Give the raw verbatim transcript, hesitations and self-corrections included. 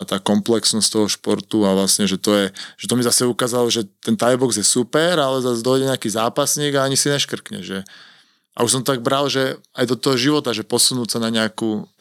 a tá komplexnosť toho športu a vlastne, že to je, že to mi zase ukázalo, že ten thai-box je super, ale zase dojde nejaký zápasník a ani si neškrkne, že a už som tak bral, že aj do toho života, že posunúť sa na nejakú